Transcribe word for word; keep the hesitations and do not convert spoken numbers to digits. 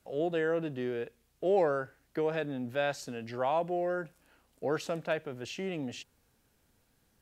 old arrow to do it, or go ahead and invest in a draw board or some type of a shooting machine.